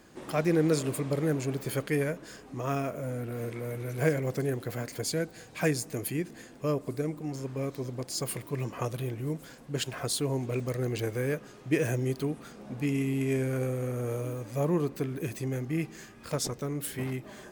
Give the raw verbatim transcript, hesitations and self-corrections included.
قاعدين ننزلوا في البرنامج والاتفاقية مع الهيئة الوطنية لمكافحة الفساد حيز التنفيذ، وهو قدامكم الضباط وضباط الصف كلهم حاضرين اليوم باش نحسوهم بهالبرنامج هذايا بأهميته، بضرورة الاهتمام به، خاصة في